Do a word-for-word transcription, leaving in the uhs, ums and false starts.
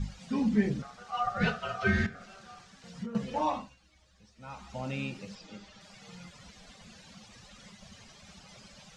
Stupid. You're fucked. It's not funny. It's, it's